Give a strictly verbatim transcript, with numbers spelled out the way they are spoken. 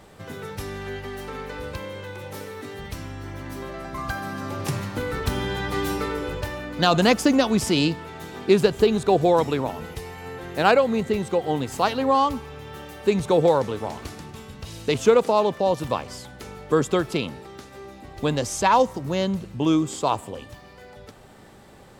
Now, the next thing that we see is that things go horribly wrong. And I don't mean things go only slightly wrong, things go horribly wrong. They should have followed Paul's advice. Verse thirteen, when the south wind blew softly.